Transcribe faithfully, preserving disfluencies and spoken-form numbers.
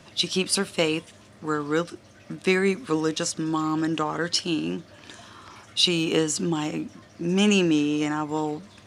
She keeps her faith. We're a real, very religious mom and daughter team. She is my mini-me, and I will